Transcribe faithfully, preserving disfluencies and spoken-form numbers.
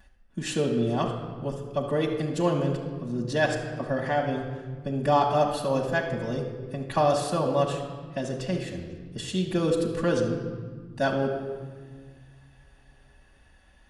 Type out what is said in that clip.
who showed me out, with a great enjoyment of the jest of her having been got up so effectively, and caused so much hesitation. If she goes to prison, that will